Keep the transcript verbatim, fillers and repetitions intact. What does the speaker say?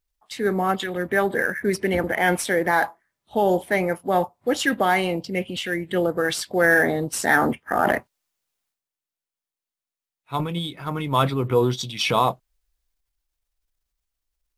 to a modular builder who's been able to answer that whole thing of, well, what's your buy-in to making sure you deliver a square and sound product? How many how many modular builders did you shop?